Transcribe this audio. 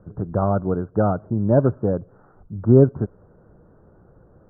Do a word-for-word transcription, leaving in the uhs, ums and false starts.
to God what is God's. He never said, give to